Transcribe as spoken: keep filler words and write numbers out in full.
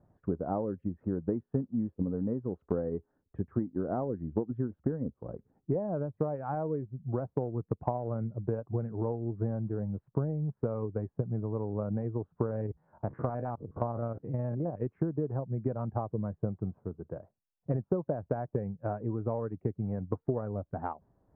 with allergies here. They sent you some of their nasal spray to treat your allergies. What was your experience like? Yeah, that's right. I always wrestle with the pollen a bit when it rolls in during the spring, so they sent me the little uh, nasal spray. I tried out the product, and yeah, it sure did help me get on top of my symptoms for the day. And it's so fast acting, uh, it was already kicking in before I left the house.